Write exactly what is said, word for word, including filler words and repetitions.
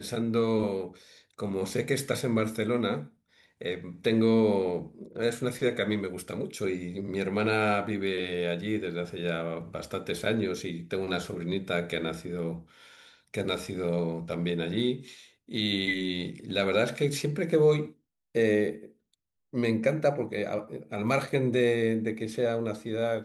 Pensando, como sé que estás en Barcelona, eh, tengo, es una ciudad que a mí me gusta mucho y mi hermana vive allí desde hace ya bastantes años y tengo una sobrinita que ha nacido, que ha nacido también allí. Y la verdad es que siempre que voy, eh, me encanta porque al, al margen de, de que sea una ciudad